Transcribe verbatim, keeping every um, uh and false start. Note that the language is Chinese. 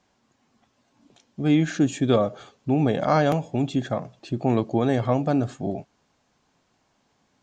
位于市区的努美阿洋红机场提供了国内航班的服务。